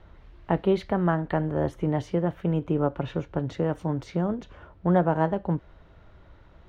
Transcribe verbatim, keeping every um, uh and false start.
Aquells que manquen de destinació definitiva per suspensió de funcions una vegada completat.